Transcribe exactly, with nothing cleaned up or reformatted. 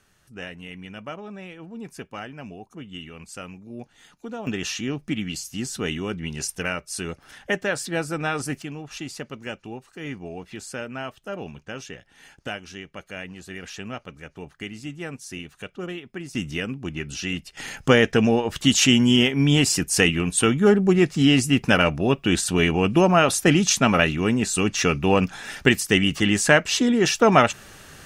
здание Минобороны в муниципальном округе Йонсангу, куда он решил перевести свою администрацию. Это связано с затянувшейся подготовкой его офиса на втором этаже. Также пока не завершена подготовка резиденции, в которой президент будет жить. Поэтому в течение месяца Юн Сок-гёль будет ездить на работу из своего дома в столичном районе Сочодон. Представители сообщили, что маршрут